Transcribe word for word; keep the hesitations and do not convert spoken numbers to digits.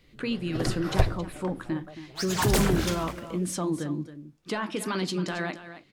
Preview was from Jacob Faulkner, who was born and grew up in Solden. Jack is managing director.